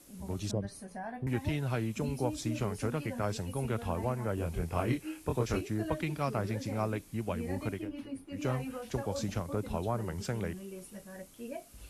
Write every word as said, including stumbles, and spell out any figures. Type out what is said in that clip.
冇資深。五月天係中國市場取得極大成功嘅台灣藝人團體，不過隨住北京加大政治壓力，以維護佢哋嘅主張，中國市場對台灣嘅明星嚟